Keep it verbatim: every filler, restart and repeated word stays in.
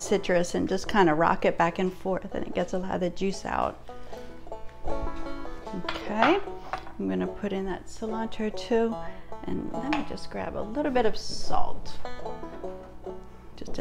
citrus and just kind of rock it back and forth, and it gets a lot of the juice out. Okay, I'm gonna put in that cilantro too, and let me just grab a little bit of salt.